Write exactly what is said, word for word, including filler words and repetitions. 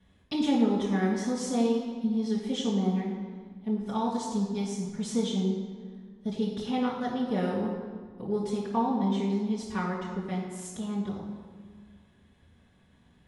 In general terms, he'll say, in his official manner, and with all distinctness and precision, that he cannot let me go, but will take all measures in his power to prevent scandal.